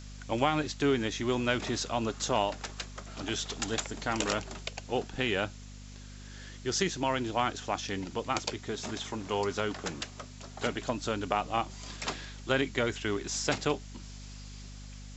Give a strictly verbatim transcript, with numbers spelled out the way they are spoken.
And while it's doing this, you will notice on the top, I'll just lift the camera up here, you'll see some orange lights flashing, but that's because this front door is open. Don't be concerned about that. Let it go through its setup.